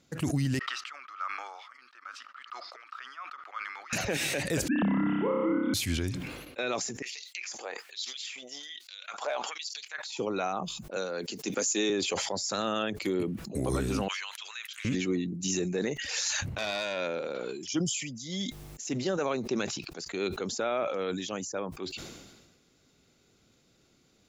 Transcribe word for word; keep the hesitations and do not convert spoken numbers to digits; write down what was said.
Où il est question de la mort, une thématique plutôt contraignante pour un humoriste. Sujet. Alors c'était fait exprès. Je me suis dit, après un premier spectacle sur l'art, euh, qui était passé sur France cinq, euh, bon, ouais. Pas mal de gens ont vu en tournée, parce que je l'ai joué une dizaine d'années, euh, je me suis dit, c'est bien d'avoir une thématique, parce que comme ça, euh, les gens ils savent un peu ce qu'ils